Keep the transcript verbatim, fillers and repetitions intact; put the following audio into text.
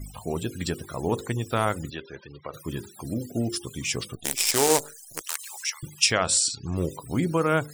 ходит, где-то колодка не так, где-то это не подходит к луку, что-то еще, что-то еще. В общем, час мук выбора,